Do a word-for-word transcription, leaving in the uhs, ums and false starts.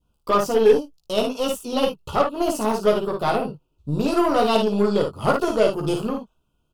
कसैले एनएसईलाई ठग्ने साहस गरेको कारण मेरो लगानी मूल्य घट्दै गएको देख्नु